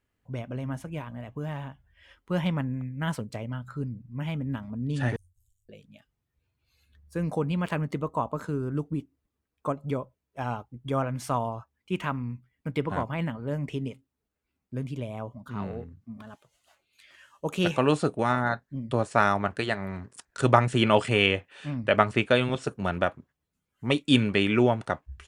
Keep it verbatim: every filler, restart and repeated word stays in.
แบบอะไรมาสักอย่างนั่นแหละเพื่อเพื่อให้มันน่าสนใจมากขึ้นไม่ให้มันหนังมันนิ่งอะไรอย่างเงี้ยซึ่งคนที่มาทำดนตรีประกอบก็คือลูกวิดกอตยอ่ายอรันซอที่ทำดนตรีประกอบให้หนังเรื่องเทเน็ตเรื่องที่แล้วของเขามารับโอเคแต่ก็รู้สึกว่าตัวซาวมันก็ยังคือบางซีนโอเคแต่บางซีนก็ยังรู้สึกเหมือนแบบไม่อินไปร่วมกับ